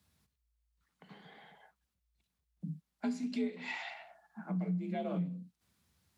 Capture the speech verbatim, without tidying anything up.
Así que a practicar hoy.